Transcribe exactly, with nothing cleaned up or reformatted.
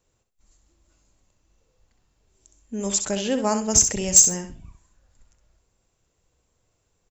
ну скажи ван воскресне